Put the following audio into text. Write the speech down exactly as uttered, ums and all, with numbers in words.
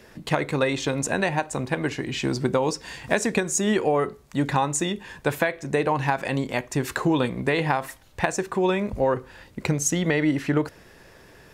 calculations, and they had some temperature issues with those. As you can see, or you can't see, the fact that they don't have any active cooling. They have passive cooling, or you can see maybe if you look,